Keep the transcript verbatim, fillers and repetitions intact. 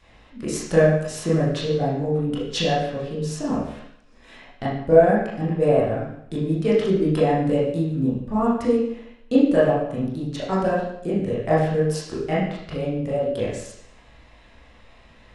disturbed the symmetry by moving a chair for himself, and Berg and Vera immediately began their evening party, interrupting each other in their efforts to entertain their guests.